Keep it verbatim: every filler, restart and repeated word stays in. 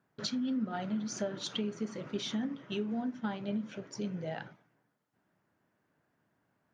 Searching in binary search trees is efficient, you won't find any fruits in there.